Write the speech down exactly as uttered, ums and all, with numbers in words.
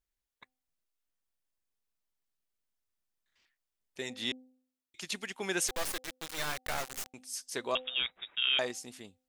Entendi. Que tipo de comida você gosta de cozinhar em casa? Assim, você gosta de mais, enfim.